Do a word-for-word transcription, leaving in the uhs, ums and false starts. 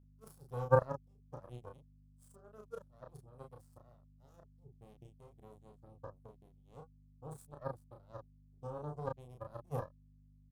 اس دیوار کی باری میں سونے کے ہاتھ ہونے کے ساتھ آپ کی بیٹی کے گریجویشن پڑھنے کے لیے اس نے عرض کیا دونوں کو یقینی بنا دیا